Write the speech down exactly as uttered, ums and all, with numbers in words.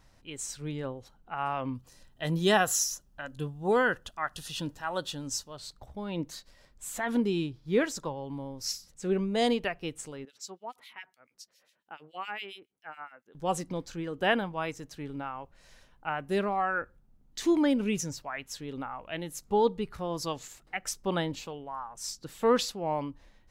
is real. Um, and yes, uh, the word artificial intelligence was coined seventy years ago almost. So we're many decades later. So what happened? Uh, why uh, was it not real then, and why is it real now? Uh, there are two main reasons why it's real now, and it's both because of exponential laws. The first one